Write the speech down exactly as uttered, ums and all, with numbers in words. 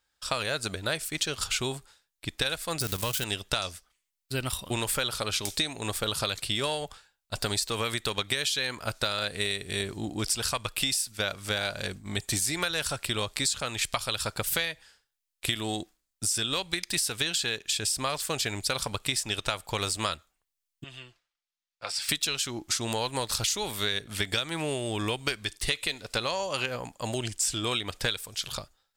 אחר יד, זה בעיניי פיצ'ר חשוב, כי טלפון זה דבר שנרטב. זה נכון. הוא נופל לך לשירותים, הוא נופל לך לכיור, אתה מסתובב איתו בגשם, אתה, אה, אה, הוא, הוא אצלך בכיס, וה, והמתיזים עליך, כאילו הכיס שלך נשפך עליך קפה, כאילו זה לא בלתי סביר ש, שסמארטפון שנמצא לך בכיס נרטב כל הזמן. Mm-hmm. אז פיצ'ר שהוא, שהוא מאוד מאוד חשוב, ו, וגם אם הוא לא בתקן, אתה לא הרי אמור לצלול עם הטלפון שלך.